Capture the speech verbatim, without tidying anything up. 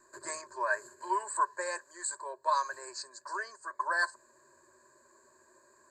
Gameplay. Blue for bad musical abominations. Green for graphic.